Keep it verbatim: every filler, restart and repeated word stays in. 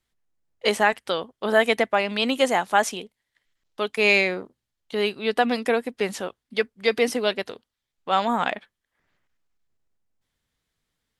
Exacto, o sea, que te paguen bien y que sea fácil, porque yo digo, yo también creo que pienso, yo, yo pienso igual que tú. Vamos a ver.